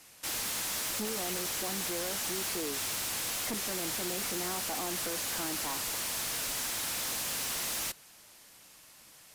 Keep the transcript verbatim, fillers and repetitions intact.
U N H one zero three two. Confirm information Alpha on first contact.